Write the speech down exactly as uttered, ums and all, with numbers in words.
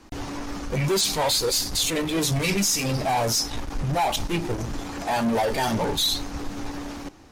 In this process, strangers may be seen as not people and like animals.